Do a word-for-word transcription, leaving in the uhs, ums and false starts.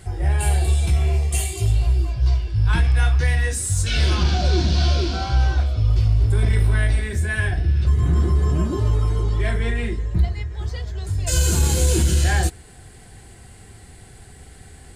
Yes. Anda benissimo. Tony Frank et les airs. Bienvenue. L'année prochaine, je le fais. Yes.